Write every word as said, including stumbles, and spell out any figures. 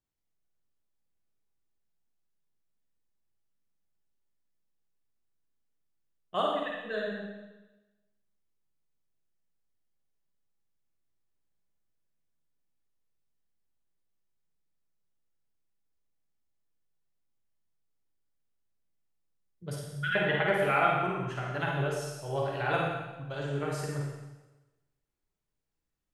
اه كده كده. بس خد بالك دي حاجه في العالم كله، مش عندنا احنا بس، هو العالم مبقاش بيروح السينما.